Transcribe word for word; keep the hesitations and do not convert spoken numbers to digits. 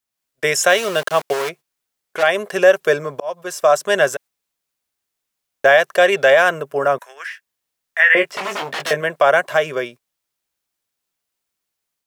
देसाई उन खां पोइ crime thriller film Bob बिस्वास में नज़र हिदायतकारी दया अन्नपूर्णा घोष ऐं रेड चिलीज़ एंटरटेनमेंट पारां ठाही वेई।